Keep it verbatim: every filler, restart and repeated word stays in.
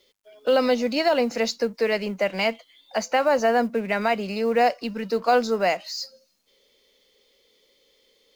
La majoria de la infraestructura d'Internet està basada en programari lliure i protocols oberts.